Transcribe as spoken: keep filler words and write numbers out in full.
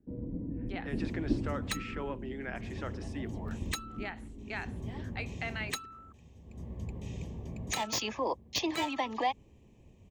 Yes. And it's just going to start to show up, and you're going to actually start to see it more. Yes, yes. I, and I... 잠시 후 신호 위반과